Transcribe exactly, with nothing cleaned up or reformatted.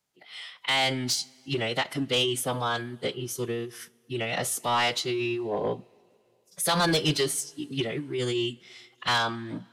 And, you know, that can be someone that you sort of, you know, aspire to, or someone that you just, you know, really um,